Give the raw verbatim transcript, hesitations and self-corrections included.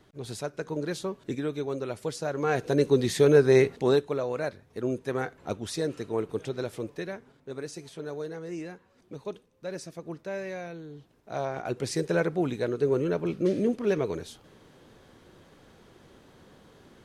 No se salta al Congreso y creo que cuando las Fuerzas Armadas están en condiciones de poder colaborar en un tema acuciante como el control de la frontera, me parece que es una buena medida. Mejor dar esa facultad al, a, al presidente de la República. No tengo ni, una, ni un problema con eso.